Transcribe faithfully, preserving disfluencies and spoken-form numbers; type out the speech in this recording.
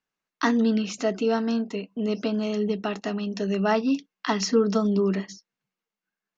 Administrativamente depende del departamento de Valle, al sur de Honduras.